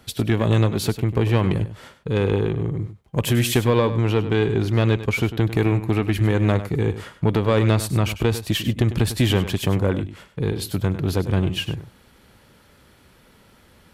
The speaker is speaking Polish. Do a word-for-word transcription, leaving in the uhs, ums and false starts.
studiowania na wysokim poziomie. Oczywiście wolałbym, żeby zmiany poszły w tym kierunku, żebyśmy jednak budowali nas, nasz prestiż i tym prestiżem przyciągali studentów zagranicznych.